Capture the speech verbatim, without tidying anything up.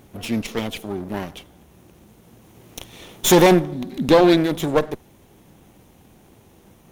gene transfer we want. So then going into what the